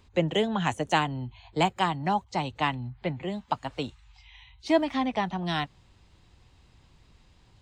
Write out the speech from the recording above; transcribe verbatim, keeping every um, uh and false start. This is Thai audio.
เป็นเรื่องมหัศจรรย์และการนอกใจกันเป็นเรื่องปกติเชื่อไหมคะในการทำงาน